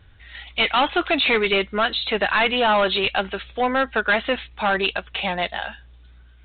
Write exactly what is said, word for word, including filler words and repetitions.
It also contributed much to the ideology of the former Progressive Party of Canada.